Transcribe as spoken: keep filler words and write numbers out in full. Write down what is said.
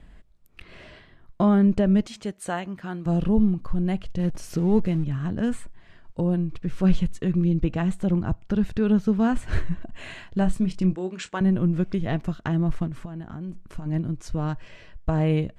Und damit ich dir zeigen kann, warum Connected so genial ist, und bevor ich jetzt irgendwie in Begeisterung abdrifte oder sowas, lass mich den Bogen spannen und wirklich einfach einmal von vorne anfangen. Und zwar bei